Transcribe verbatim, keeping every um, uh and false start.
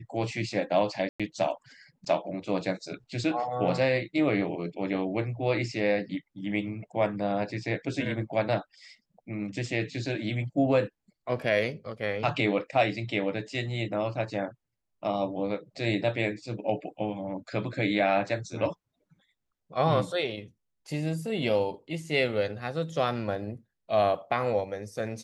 过去先，然后才去找找工作这样子。就是我啊，在，因为我我有问过一些移移民官啊，这些不是移嗯民官啊，嗯，这些就是移民顾问，，OK 他 OK，给我他已经给我的建议，然后他讲啊、我这里那边是 O 不哦可不可以啊这样子嗯。咯。哦，嗯，所以其实是有一些人，他是专门呃帮我们申